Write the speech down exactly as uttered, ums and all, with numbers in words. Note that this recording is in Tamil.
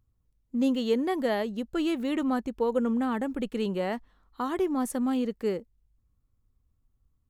நீங்க என்னங்க இப்பயே வீடு மாத்தி போகணும்னு அடம் பிடிக்கிறீங்க? ஆடி மாசமா இருக்கு.